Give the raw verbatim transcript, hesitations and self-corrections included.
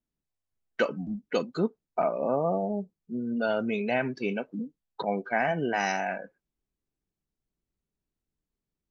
trộm trộm cướp ở ừm, ờ, miền Nam thì nó cũng còn khá là